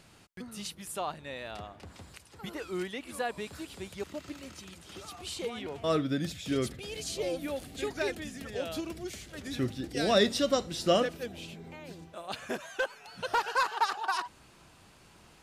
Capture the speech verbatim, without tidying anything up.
Müthiş bir sahne ya. Bir de öyle güzel bekliyor ve yapabileceğin hiçbir şey yok. Harbiden hiçbir şey yok. Hiçbir şey yok. Çok iyi bizim ya. Oturmuş ve dizim. Çok iyi. Yani, oha headshot atmış lan. Teplemiş.